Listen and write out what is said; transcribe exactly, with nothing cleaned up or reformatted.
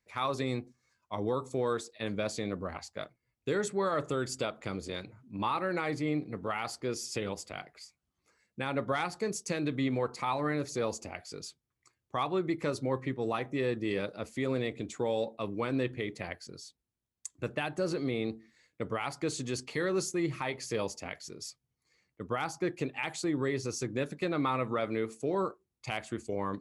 housing, our workforce, and investing in Nebraska. There's where our third step comes in, modernizing Nebraska's sales tax. Now, Nebraskans tend to be more tolerant of sales taxes, probably because more people like the idea of feeling in control of when they pay taxes. But that doesn't mean Nebraska should just carelessly hike sales taxes. Nebraska can actually raise a significant amount of revenue for tax reform